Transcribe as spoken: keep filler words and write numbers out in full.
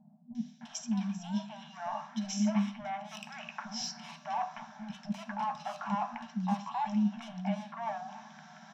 This easy video to simply break, stop, pick up a cup of coffee and go.